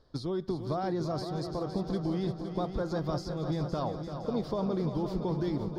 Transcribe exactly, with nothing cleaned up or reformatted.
dezoito várias ações para contribuir com a preservação ambiental, como informa Lindolfo Cordeiro.